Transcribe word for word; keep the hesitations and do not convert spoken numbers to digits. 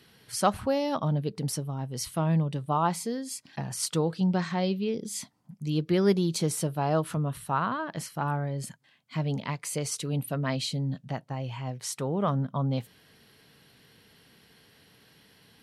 software on a victim survivor's phone or devices, uh, stalking behaviours, the ability to surveil from afar as far as having access to information that they have stored on, on their